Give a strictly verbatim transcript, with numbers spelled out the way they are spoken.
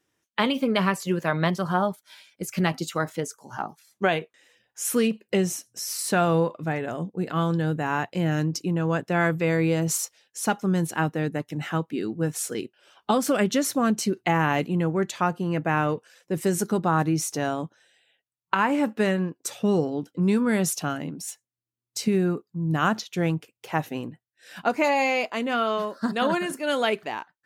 anything that has to do with our mental health is connected to our physical health. Right. Sleep is so vital. We all know that. And you know what? There are various supplements out there that can help you with sleep. Also, I just want to add, you know, we're talking about the physical body still. I have been told numerous times to not drink caffeine. Okay, I know no one is going to like that.